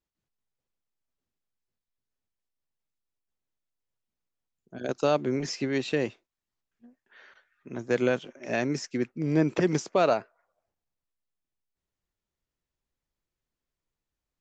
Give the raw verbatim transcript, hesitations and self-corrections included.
Evet abi, mis gibi şey. Ne derler? Yani mis gibi temiz para.